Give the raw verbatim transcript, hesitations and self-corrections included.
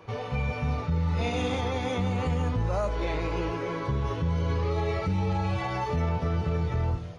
in the game.